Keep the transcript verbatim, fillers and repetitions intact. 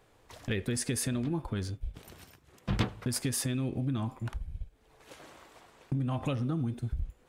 Peraí, tô esquecendo alguma coisa. Tô esquecendo o binóculo. O binóculo ajuda muito.